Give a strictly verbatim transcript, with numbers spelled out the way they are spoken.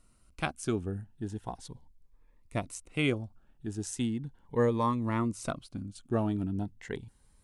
Cat silver is a fossil. Cat's tail is a seed or a long round substance growing on a nut tree.